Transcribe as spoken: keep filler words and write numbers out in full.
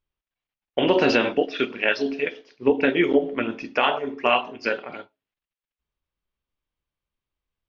Omdat hij zijn bot verbrijzeld heeft, loopt hij nu rond met een titaniumplaat in zijn arm.